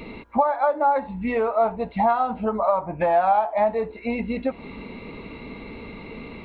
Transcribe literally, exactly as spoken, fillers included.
Quite a nice view of the town from up there, and it's easy to